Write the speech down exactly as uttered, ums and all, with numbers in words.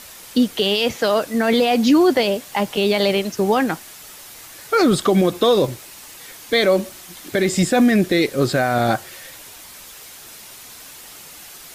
y que eso no le ayude a que ella le den su bono. Pues como todo. Pero precisamente, o sea,